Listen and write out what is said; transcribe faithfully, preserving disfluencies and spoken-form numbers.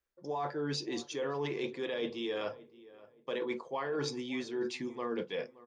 blockers is generally a good idea, but it requires the user to learn a bit.